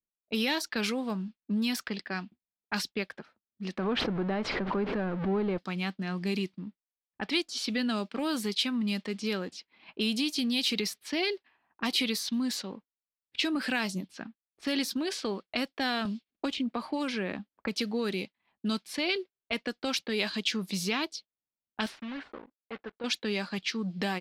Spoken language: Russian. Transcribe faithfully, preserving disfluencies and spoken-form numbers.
Я скажу вам несколько аспектов для того, чтобы дать какой-то более понятный алгоритм. Ответьте себе на вопрос, зачем мне это делать. И идите не через цель, а через смысл. В чем их разница? Цель и смысл — это очень похожие категории, но цель — это то, что я хочу взять, а смысл — это то, что я хочу дать.